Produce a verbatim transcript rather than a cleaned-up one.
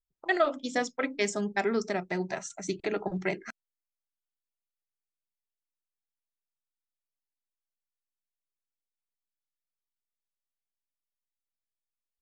Bueno, quizás porque son caros los terapeutas, así que lo comprendo.